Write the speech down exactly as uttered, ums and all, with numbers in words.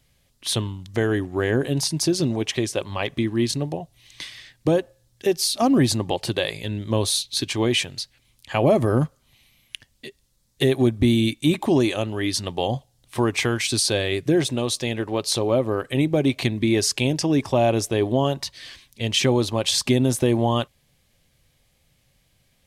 some very rare instances, in which case that might be reasonable. But it's unreasonable today in most situations. However, it would be equally unreasonable for a church to say, there's no standard whatsoever. Anybody can be as scantily clad as they want and show as much skin as they want.